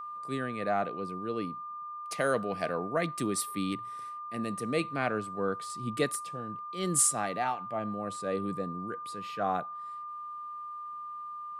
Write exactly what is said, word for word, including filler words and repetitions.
clearing it out. It was a really terrible header right to his feet. And then to make matters worse, he gets turned inside out by Morsay, who then rips a shot.